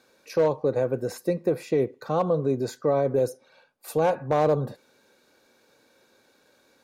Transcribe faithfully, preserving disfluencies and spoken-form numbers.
chocolate have a distinctive shape commonly described as flat-bottomed